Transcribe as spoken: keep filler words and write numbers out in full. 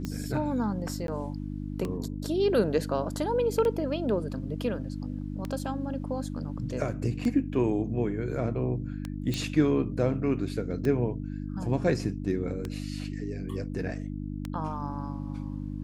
みたいな。そうなんですよ。でうん、きるんですか？ちなみにそれって Windows でもできるんですかね？私あんまり詳しくなくて。あ、できると思うよ。あの、一式をダウンロードしたから、でも、はい。細かい設定はしや、やってない。ああ。